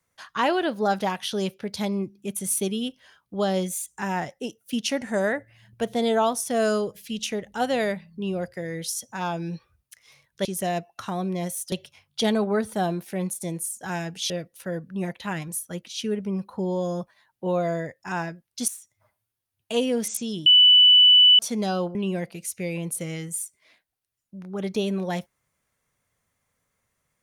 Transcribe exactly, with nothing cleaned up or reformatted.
I would have loved actually if Pretend It's a City was, uh it featured her, but then it also featured other New Yorkers, um, like she's a columnist, like Jenna Wortham, for instance, uh, sh for New York Times, like, she would have been cool, or, uh, just AOC to know New York experiences, what a day in the life